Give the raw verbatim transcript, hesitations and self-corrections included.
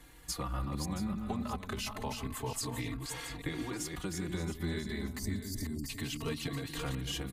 zur Handlungen unabgesprochen vorzugehen. Der U S-Präsident will Gespräche mit Kreml-Chef